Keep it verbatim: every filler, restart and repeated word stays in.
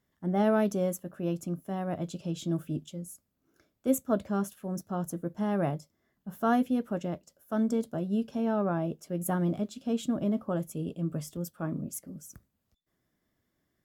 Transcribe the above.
and their ideas for creating fairer educational futures. This podcast forms part of Repair Ed, a five-year project funded by U K R I to examine educational inequality in Bristol's primary schools.